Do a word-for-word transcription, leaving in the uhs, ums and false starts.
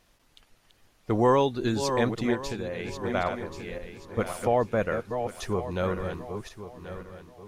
The world is world emptier today without him, but far better to have known him.